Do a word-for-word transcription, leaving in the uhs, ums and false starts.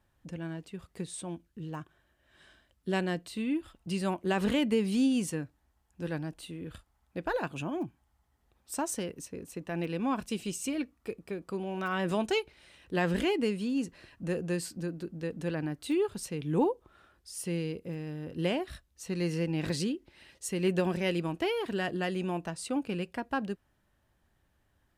de la nature que sont là. La nature, disons, la vraie devise de la nature n'est pas l'argent. Ça, c'est, c'est, c'est un élément artificiel que, que, qu'on a inventé. La vraie devise de, de, de, de, de la nature, c'est l'eau, c'est euh, l'air, c'est les énergies, c'est les denrées alimentaires, la, l'alimentation qu'elle est capable de